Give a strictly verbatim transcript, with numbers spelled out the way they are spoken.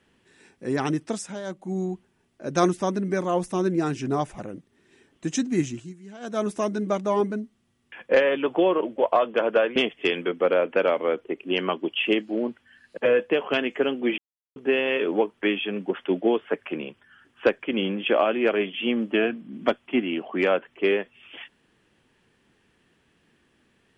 یعنی ترس هەیە و دانوستاندن بێ ڕاوستاندن یان ژناف هەرن دچت بێژی هیوی هەیە دانوستاندن بەردەوام بن لەگۆڕ ئاگاداریان شتێن بە بەرادەرە تێکلیمە و چێ بوون تێخوێنیکردن گوژدێ وەک بێژن گفتوگۆ سەکنین سەکنین ji alî rejîm de bektirî xuya dike